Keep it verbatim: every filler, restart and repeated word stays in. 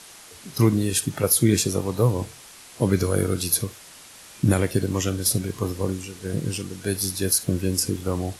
trudniej, jeśli pracuje się zawodowo, obydwaj rodziców. No ale kiedy możemy sobie pozwolić, żeby, żeby być z dzieckiem więcej w domu,